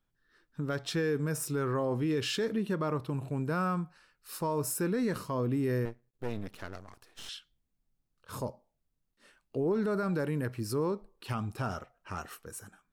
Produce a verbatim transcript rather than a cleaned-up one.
و چه مثل راوی شعری که براتون خوندم فاصله خالی بین کلماتش. خب قول دادم در این اپیزود کمتر حرف بزنم.